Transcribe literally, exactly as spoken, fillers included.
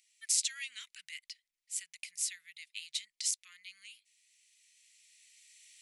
It's stirring up a bit, said the conservative agent despondingly.